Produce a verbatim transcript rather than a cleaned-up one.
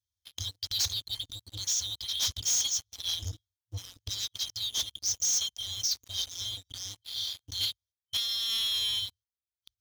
Ela traz trabalho para o coração que a gente precisa ter. A palavra de Deus já nos ensina isso, basta lembrar, né? E